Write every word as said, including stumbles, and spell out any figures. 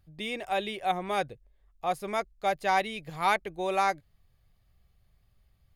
दीन अली अहमद, असमक कचारीघाट गोलाघाट